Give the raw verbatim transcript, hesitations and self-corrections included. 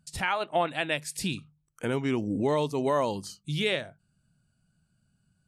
talent on N X T. And it'll be the worlds of worlds. Yeah.